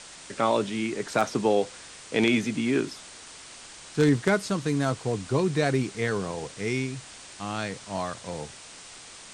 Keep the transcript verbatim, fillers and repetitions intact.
technology accessible and easy to use. So you've got something now called GoDaddy Airo, A I R O.